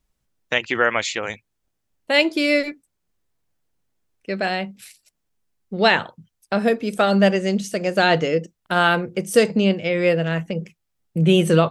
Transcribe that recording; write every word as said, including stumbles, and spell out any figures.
Thank you very much, Jillian. Thank you. Goodbye. Well, I hope you found that as interesting as I did. Um, it's certainly an area that I think needs a lot